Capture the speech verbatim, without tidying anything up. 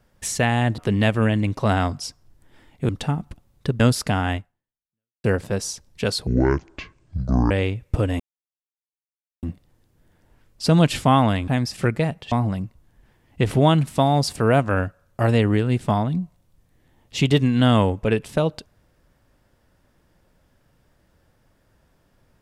sad the never-ending clouds. It would top to no sky, surface just wet gray pudding. So much falling, sometimes forget falling. If one falls forever, are they really falling? She didn't know, but it felt